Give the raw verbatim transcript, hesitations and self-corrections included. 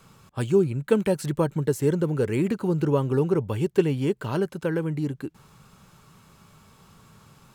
ஐயோ! Income tax டிபார்ட்மெண்ட்ட சேர்ந்தவங்க ரெய்டுக்கு வந்துருவாங்களோங்கற பயத்துலயே காலத்த தள்ள வேண்டியிருக்கு.